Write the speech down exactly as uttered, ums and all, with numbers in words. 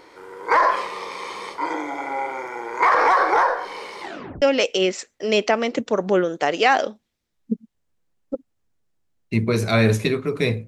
Es netamente por voluntariado. Y pues, a ver, es que yo creo que